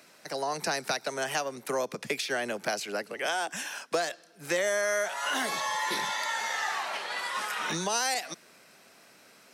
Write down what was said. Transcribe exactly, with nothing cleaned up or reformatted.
like a long time. In fact, I'm going to have them throw up a picture. I know pastors act like, ah, but they're, my,